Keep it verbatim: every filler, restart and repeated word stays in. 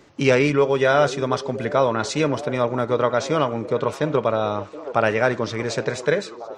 Y ahí luego ya ha sido más complicado. Aún así hemos tenido alguna que otra ocasión, algún que otro centro para, para llegar y conseguir ese tres tres.